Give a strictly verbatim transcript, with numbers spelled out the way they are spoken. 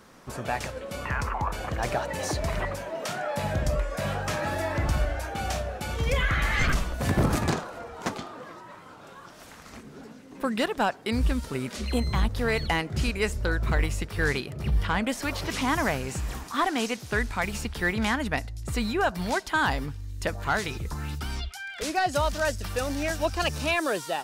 For backup. I got this. Forget about incomplete, inaccurate, and tedious third-party security. Time to switch to Panorays, automated third-party security management, so you have more time to party. Are you guys authorized to film here? What kind of camera is that?